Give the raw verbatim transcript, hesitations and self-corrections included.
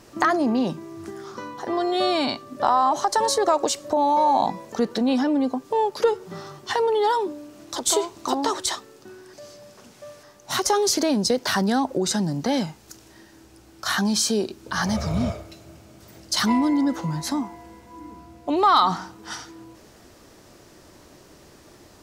따님이 할머니 나 화장실 가고 싶어. 그랬더니 할머니가 응 그래 할머니랑 같이 갔다, 갔다 오자. 어. 화장실에 이제 다녀오셨는데 강희 씨 아내분이 장모님을 보면서 엄마